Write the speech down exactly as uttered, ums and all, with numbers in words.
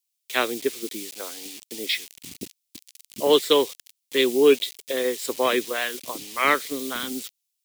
calving difficulty is not an issue. Also, they would uh, survive well on marginal lands